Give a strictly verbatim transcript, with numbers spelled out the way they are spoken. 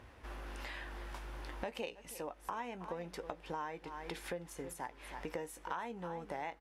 Okay, so I am going to apply the difference inside because I know that